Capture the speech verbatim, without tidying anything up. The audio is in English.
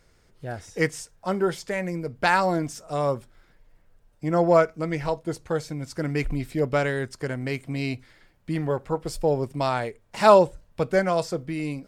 Yes. It's understanding the balance of, you know what, let me help this person. It's going to make me feel better. It's going to make me be more purposeful with my health, but then also being